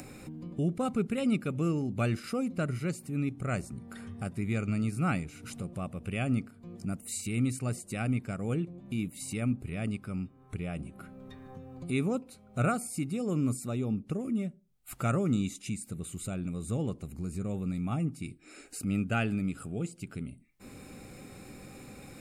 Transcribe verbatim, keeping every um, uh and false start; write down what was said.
У папы Пряника был большой торжественный праздник. А ты верно не знаешь, что папа Пряник над всеми сластями король и всем пряникам пряник. И вот раз сидел он на своем троне, в короне из чистого сусального золота, в глазированной мантии, с миндальными хвостиками,